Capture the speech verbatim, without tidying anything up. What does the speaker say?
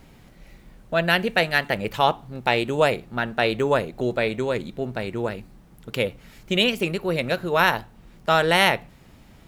วันนั้นที่ไปงานแต่งไอ้ท็อปมันไปด้วยมันไปด้วยกูไปด้วยอีปุ้มไปด้วยโอเคทีนี้สิ่งที่กูเห็นก็คือว่าตอนแรก